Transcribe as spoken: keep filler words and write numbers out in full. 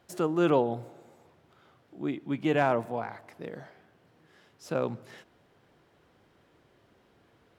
just a little, we, we get out of whack there. So